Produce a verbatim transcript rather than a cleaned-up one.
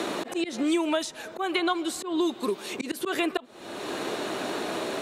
Nenhumas, quando em nome do seu lucro e da sua rentabilidade